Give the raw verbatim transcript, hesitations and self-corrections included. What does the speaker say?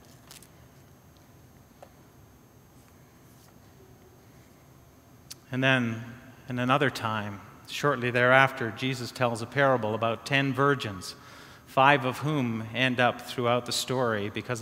And then, in another time, shortly thereafter, Jesus tells a parable about ten virgins, five of whom end up throughout the story because